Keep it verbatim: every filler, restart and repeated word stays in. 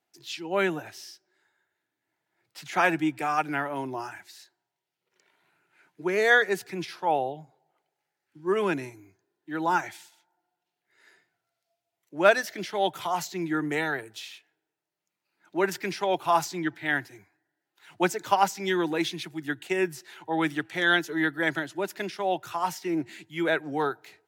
It's joyless to try to be God in our own lives. Where is control ruining your life? What is control costing your marriage? What is control costing your parenting? What's it costing your relationship with your kids or with your parents or your grandparents? What's control costing you at work?